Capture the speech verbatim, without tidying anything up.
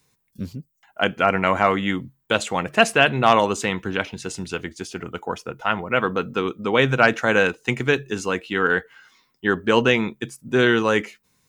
Mm-hmm. I, I don't know how you best want to test that, and not all the same projection systems have existed over the course of that time, whatever. But the the way that I try to think of it is like you're you're building. It's they're like